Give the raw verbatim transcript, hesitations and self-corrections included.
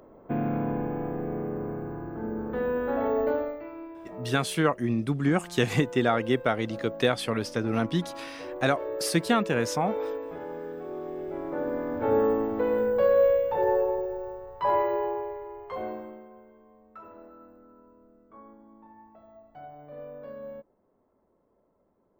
Bien sûr, une doublure qui avait été larguée par hélicoptère sur le stade olympique. Alors, ce qui est intéressant,